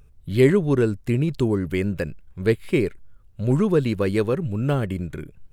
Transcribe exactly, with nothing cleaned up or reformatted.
எழுவுறல் திணிதோள் வேந்தன் வெஃறேர் முழுவலி வயவர் முன்னா டின்று